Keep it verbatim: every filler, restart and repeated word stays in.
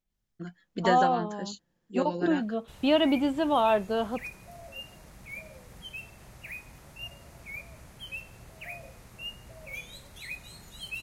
Bir dezavantaj Aa, yol yok olarak. muydu? Bir ara bir dizi vardı. Hat